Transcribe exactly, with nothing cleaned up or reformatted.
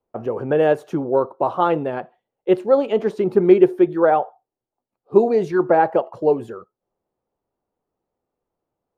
Joe Jimenez to work behind that. It's really interesting to me to figure out who is your backup closer